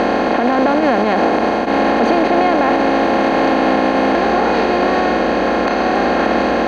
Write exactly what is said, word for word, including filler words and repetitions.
常常当面面，我请你吃面吧。